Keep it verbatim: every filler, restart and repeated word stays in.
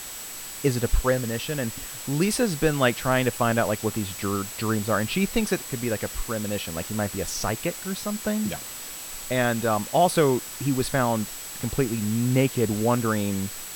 Is it a premonition? And Lisa's been like trying to find out like what these dr- dreams are, and she thinks it could be like a premonition, like he might be a psychic or something. Yeah. And um, also, he was found completely naked, wandering